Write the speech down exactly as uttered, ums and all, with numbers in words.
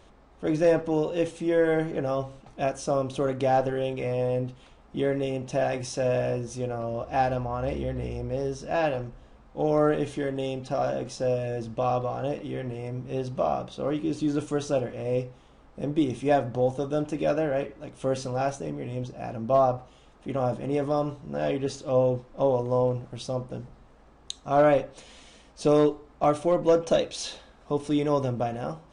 For example, if you're, you know, at some sort of gathering and your name tag says, you know, Adam on it, your name is Adam. Or if your name tag says Bob on it, your name is Bob. So, or you can just use the first letter, A and B. If you have both of them together, right, like first and last name, your name's Adam Bob. If you don't have any of them, now you're just O, O alone or something. All right, so our four blood types, hopefully you know them by now.